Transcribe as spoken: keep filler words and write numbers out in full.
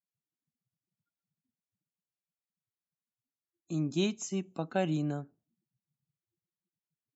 Индейцы Пакарина.